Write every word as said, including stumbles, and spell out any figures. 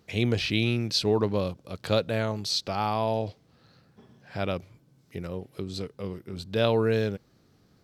he machined sort of a, a cut down style. Had a, you know, it was a, a it was Delrin.